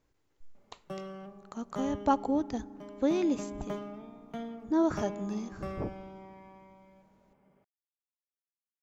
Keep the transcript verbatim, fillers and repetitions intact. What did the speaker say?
Какая погода вылезти на выходных?